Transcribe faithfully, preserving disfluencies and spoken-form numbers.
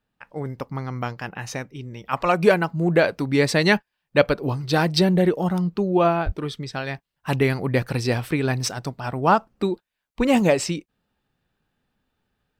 untuk mengembangkan aset ini. Apalagi anak muda tuh biasanya dapat uang jajan dari orang tua, terus misalnya ada yang udah kerja freelance atau paruh waktu. Punya nggak sih